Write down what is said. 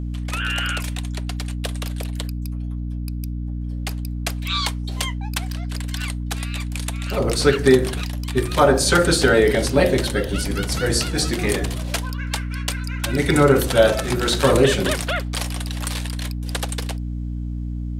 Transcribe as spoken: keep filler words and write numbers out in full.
Oh, looks like they've, they've plotted surface area against life expectancy. That's very sophisticated. I'll make a note of that inverse correlation.